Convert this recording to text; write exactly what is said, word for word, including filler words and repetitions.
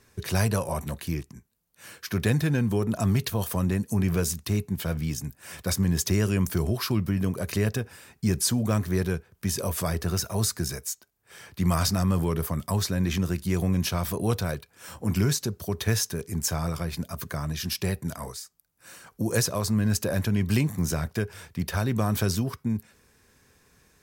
Kleiderordnung hielten. Studentinnen wurden am Mittwoch von den Universitäten verwiesen. Das Ministerium für Hochschulbildung erklärte, ihr Zugang werde bis auf Weiteres ausgesetzt. Die Maßnahme wurde von ausländischen Regierungen scharf verurteilt und löste Proteste in zahlreichen afghanischen Städten aus. U S-Außenminister Antony Blinken sagte, die Taliban versuchten,